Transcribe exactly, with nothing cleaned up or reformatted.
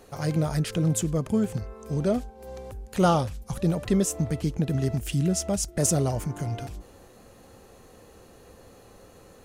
eigene Einstellung zu überprüfen, oder? Klar, auch den Optimisten begegnet im Leben vieles, was besser laufen könnte.